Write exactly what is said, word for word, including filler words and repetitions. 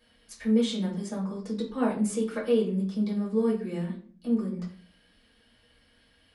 permission of his uncle to depart and seek for aid in the kingdom of Loegria, England.